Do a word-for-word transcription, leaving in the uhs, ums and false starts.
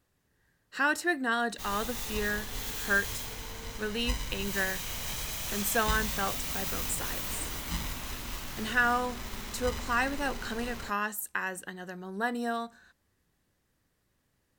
How to acknowledge all the fear, hurt, relief, anger, and so on felt by both sides. And how to reply without coming across as another millennial